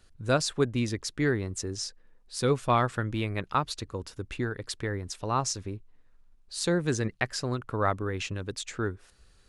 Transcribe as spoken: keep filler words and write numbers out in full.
Thus, with these experiences, so far from being an obstacle to the pure experience philosophy, serve as an excellent corroboration of its truth.